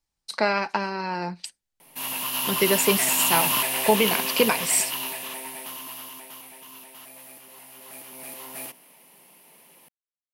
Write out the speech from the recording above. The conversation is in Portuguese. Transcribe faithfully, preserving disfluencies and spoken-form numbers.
Buscar a manteiga sem sal. Combinado. Que mais?